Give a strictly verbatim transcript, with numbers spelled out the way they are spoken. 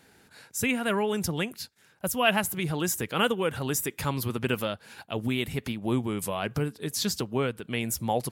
See how they're all interlinked? That's why it has to be holistic. I know the word holistic comes with a bit of a, a weird hippie woo-woo vibe, but it's just a word that means multiple